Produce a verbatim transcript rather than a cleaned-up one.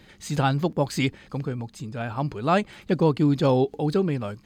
史坦福博士，咁佢目前就係坎培拉一個叫做澳洲未來